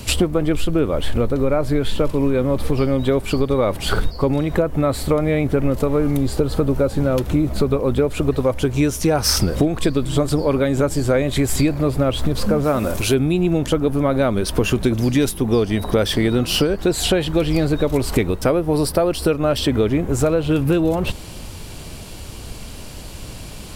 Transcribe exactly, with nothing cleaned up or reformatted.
Uczniów będzie przybywać, dlatego raz jeszcze apelujemy o tworzenie oddziałów przygotowawczych. Komunikat na stronie internetowej Ministerstwa Edukacji i Nauki co do oddziałów przygotowawczych jest jasny. W punkcie dotyczącym organizacji zajęć jest jednoznacznie wskazane, że minimum czego wymagamy spośród tych dwudziestu godzin w klasie jeden trzy to jest sześć godzin języka polskiego. Całe pozostałe czternaście godzin zależy wyłącznie